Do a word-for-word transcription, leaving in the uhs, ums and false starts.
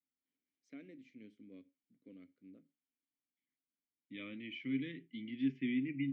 Sen ne düşünüyorsun bu, bu konu hakkında? Yani şöyle İngilizce seviyeni bil